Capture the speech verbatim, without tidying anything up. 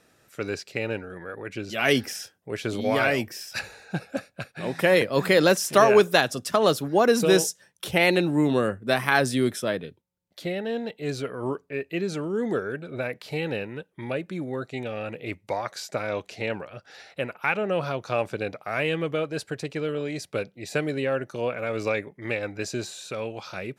for this canon rumor, which is yikes, which is wild. Yikes. okay, okay, let's start yeah. with that. So tell us, what is so, this canon rumor that has you excited? Canon is it is rumored that Canon might be working on a box style camera, and I don't know how confident I am about this particular release, but you sent me the article and I was like, man, this is so hype.